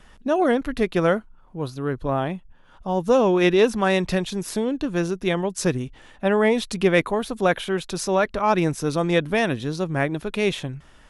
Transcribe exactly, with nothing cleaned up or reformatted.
"Nowhere in particular," was the reply, "although it is my intention soon to visit the Emerald City and arrange to give a course of lectures to select audiences on the advantages of magnification."